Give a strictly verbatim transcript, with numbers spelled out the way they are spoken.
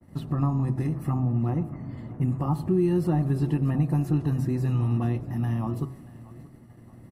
This is Pranav Moite from Mumbai. In past two years, I visited many consultancies in Mumbai, and I also